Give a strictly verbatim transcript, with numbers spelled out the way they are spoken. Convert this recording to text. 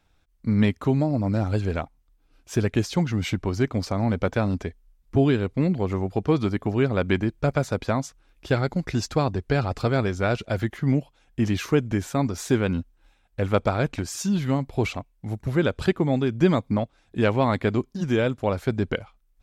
Mais comment on en est arrivé là ? C'est la question que je me suis posée concernant les paternités. Pour y répondre, je vous propose de découvrir la B D Papa Sapiens, qui raconte l'histoire des pères à travers les âges avec humour et les chouettes dessins de Sévanie. Elle va paraître le six juin prochain. Vous pouvez la précommander dès maintenant et avoir un cadeau idéal pour la fête des pères.